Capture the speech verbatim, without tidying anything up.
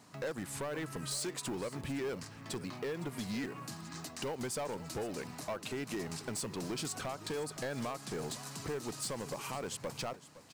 every Friday from six to eleven p.m. till the end of the year. Don't miss out on bowling, arcade games, and some delicious cocktails and mocktails paired with some of the hottest bachata